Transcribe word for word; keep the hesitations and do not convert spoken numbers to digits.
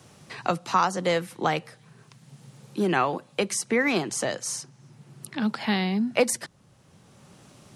of positive, like, you know, experiences. Okay. It's